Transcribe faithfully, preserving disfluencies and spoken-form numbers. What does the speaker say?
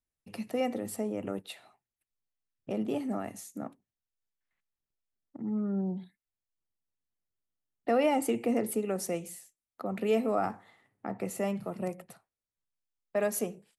Es que estoy entre el seis y el ocho. El diez no es, no. Mm, Te voy a decir que es del siglo seis, con riesgo a, a que sea incorrecto. Pero sí.